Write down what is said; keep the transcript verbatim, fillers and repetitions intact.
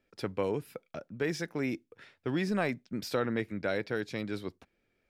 to both. Uh, basically, the reason I started making dietary changes with